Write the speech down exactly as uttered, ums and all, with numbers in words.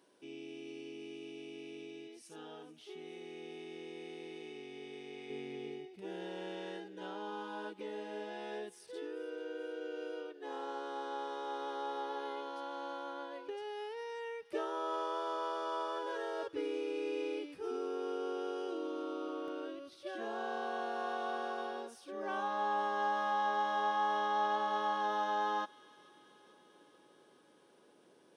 Isang chicken nuggets tonight. They're gonna be cooked just right.